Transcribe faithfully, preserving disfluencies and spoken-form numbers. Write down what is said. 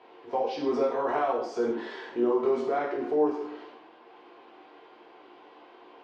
Thought she was at her house, and, you know, it goes back and forth.